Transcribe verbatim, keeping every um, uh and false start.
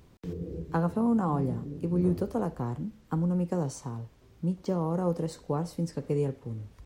Agafeu una olla i bulliu tota la carn amb una mica de sal, mitja hora o tres quarts fins que quedi al punt.